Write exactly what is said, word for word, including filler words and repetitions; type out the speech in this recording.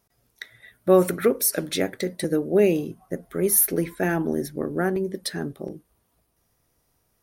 Both groups objected to the way the priestly families were running the temple.